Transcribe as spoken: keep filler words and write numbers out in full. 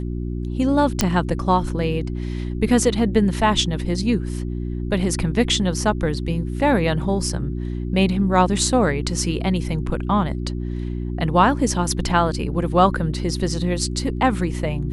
He loved to have the cloth laid, because it had been the fashion of his youth, but his conviction of suppers being very unwholesome made him rather sorry to see anything put on it. And while his hospitality would have welcomed his visitors to everything,